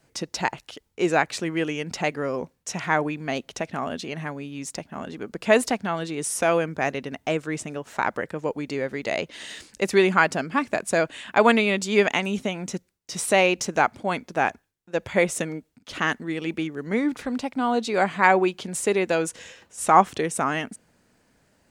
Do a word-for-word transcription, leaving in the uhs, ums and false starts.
to tech is actually really integral to how we make technology and how we use technology. But because technology is so embedded in every single fabric of what we do every day, it's really hard to unpack that. So I wonder, you know, do you have anything to, to say to that point that the person can't really be removed from technology, or how we consider those softer science?